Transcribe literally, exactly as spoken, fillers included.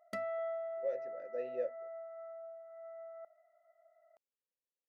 الوقت بقى ضيق.